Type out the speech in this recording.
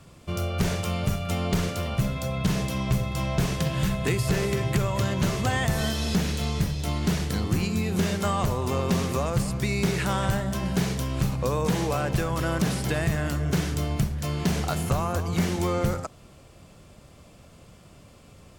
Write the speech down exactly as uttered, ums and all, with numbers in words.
They say you're going to land and leaving all of us behind. Oh, I don't understand. I thought you were